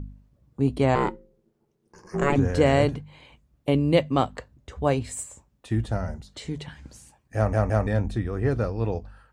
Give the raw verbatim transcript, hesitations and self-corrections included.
we get I'm, I'm dead. dead and Nipmuc twice. Two times. Two times. Now, now, now, again, too. You'll hear that little